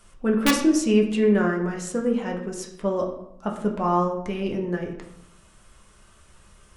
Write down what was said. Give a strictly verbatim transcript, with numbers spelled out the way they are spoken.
When Christmas Eve drew nigh, my silly head was full of the ball day and night.